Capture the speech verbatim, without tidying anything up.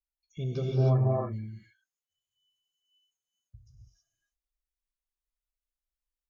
in the morning.